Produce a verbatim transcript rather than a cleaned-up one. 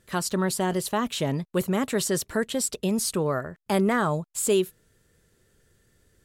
customer satisfaction with mattresses purchased in-store. And now, save